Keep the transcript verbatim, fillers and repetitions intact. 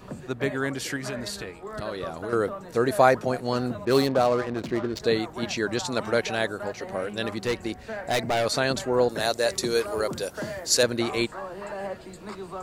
the bigger industries in the state. Oh, yeah. We're a thirty-five point one billion dollars industry to the state each year, just in the production agriculture part. And then if you take the ag bioscience world and add that to it, we're up to seventy-eight